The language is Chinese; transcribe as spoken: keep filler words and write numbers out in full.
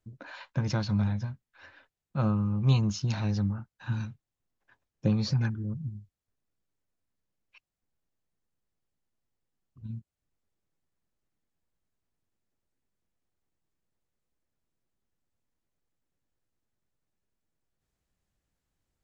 那个叫什么来着？呃，面积还是什么？等于是那个，嗯嗯